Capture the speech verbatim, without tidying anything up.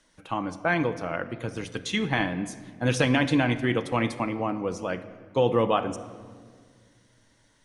Thomas Bangalter, because there's the two hens, and they're saying nineteen ninety-three till twenty twenty-one was like Gold Robot and